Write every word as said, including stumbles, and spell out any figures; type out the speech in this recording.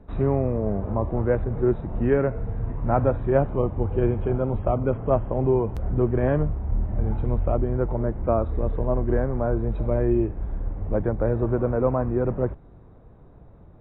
Tinha um, uma conversa entre eu e Siqueira, nada certo, porque a gente ainda não sabe da situação do, do Grêmio. A gente não sabe ainda como é que está a situação lá no Grêmio, mas a gente vai, vai tentar resolver da melhor maneira para